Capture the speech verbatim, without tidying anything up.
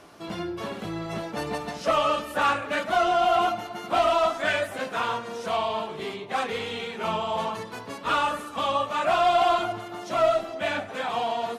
شد سر به گفت کاخ ستم شاهی در ایران، از خاوران شد مهر آز